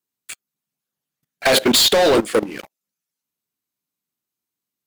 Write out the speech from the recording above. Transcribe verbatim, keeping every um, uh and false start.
has been stolen from you.